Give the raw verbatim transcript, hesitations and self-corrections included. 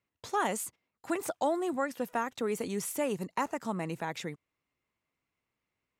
Plus, Quince only works with factories that use safe and ethical manufacturing.